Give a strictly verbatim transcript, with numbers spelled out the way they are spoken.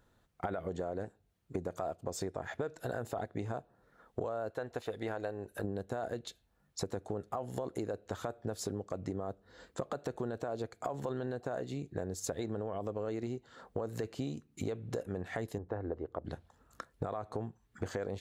على عجالة بدقائق بسيطة أحببت أن أنفعك بها وتنتفع بها، لأن النتائج ستكون أفضل إذا اتخذت نفس المقدمات، فقد تكون نتائجك أفضل من نتائجي، لأن السعيد من وعظ بغيره، والذكي يبدأ من حيث انتهى الذي قبله. نراكم بخير إن شاء الله.